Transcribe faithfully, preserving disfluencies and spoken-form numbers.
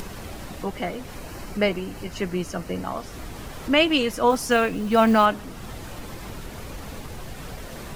Okay, maybe it should be something else. Maybe it's also you're not